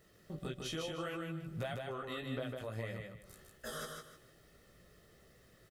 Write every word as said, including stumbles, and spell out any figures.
the children that were in Bethlehem.